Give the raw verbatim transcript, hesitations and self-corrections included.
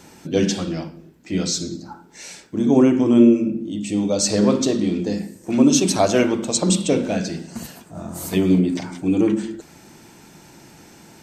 열처녀 비유였습니다. 우리가 오늘 보는 이 비유가 세 번째 비유인데 본문은 십사 절부터 삼십 절까지 어, 내용입니다. 오늘은